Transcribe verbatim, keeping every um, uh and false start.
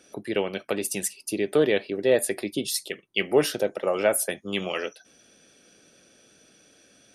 оккупированных палестинских территориях является критическим, и больше так продолжаться не может.